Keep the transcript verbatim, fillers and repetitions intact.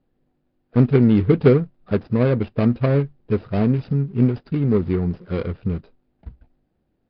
Anthony Hütte als neuer Bestandteil des Rheinischen Industriemuseums eröffnet.